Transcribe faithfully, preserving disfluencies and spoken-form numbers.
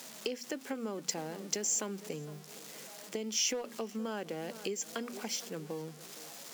If the promoter does something, then short of murder is unquestionable.